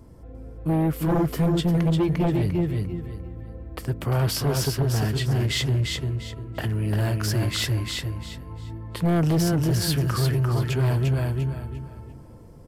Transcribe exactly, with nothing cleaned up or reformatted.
where full attention can be given to the process of imagination and relaxation. Do not listen to this recording while driving.